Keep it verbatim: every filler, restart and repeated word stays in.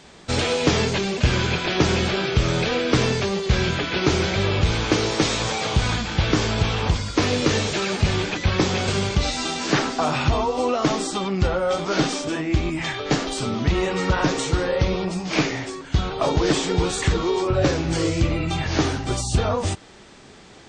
Was cooling me, but so